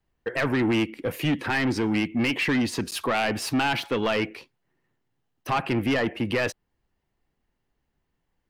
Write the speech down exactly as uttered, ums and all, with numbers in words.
every week, a few times a week. Make sure you subscribe, smash the like. Talking V I P guests.